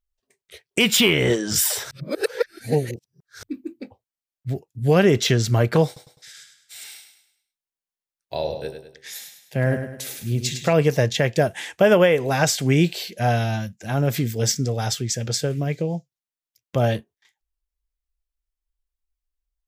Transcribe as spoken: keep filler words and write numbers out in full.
Itches. What itches, Michael? All of it. Fair. You should probably get that checked out. By the way, last week, uh, I don't know if you've listened to last week's episode, Michael, but